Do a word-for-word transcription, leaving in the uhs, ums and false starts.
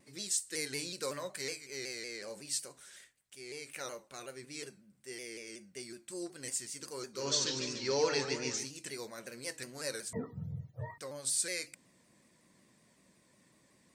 visto e leído, ¿no? Que eh, ho visto que, claro, para vivir de, de YouTube necesito como doce millones de visitas. Digo, madre mía, te mueres. Entonces...